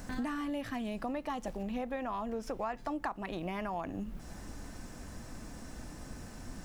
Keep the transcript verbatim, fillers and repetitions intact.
ได้เลยค่ะยังไงก็ไม่ไกลจากกรุงเทพด้วยเนาะรู้สึกว่าต้องกลับมาอีกแน่นอน